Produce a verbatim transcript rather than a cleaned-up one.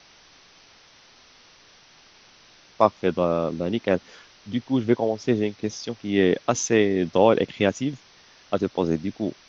Parfait, bah, bah, nickel. Du coup, je vais commencer. J'ai une question qui est assez drôle et créative à te poser. Du coup,